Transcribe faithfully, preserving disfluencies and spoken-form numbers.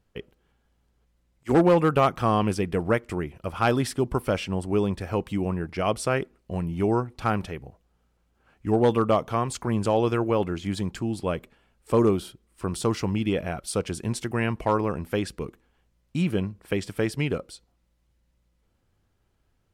your welder dot com is a directory of highly skilled professionals willing to help you on your job site on your timetable. your welder dot com screens all of their welders using tools like photos from social media apps such as Instagram, Parler, and Facebook, even face-to-face meetups.